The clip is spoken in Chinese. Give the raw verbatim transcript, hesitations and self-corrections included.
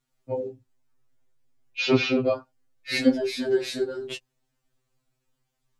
哦，是是吧？是的，是的，是的。